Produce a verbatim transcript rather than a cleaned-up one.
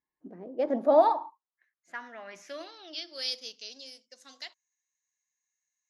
Phải, ghé thành phố. Xong rồi xuống dưới quê thì kiểu như cái phong cách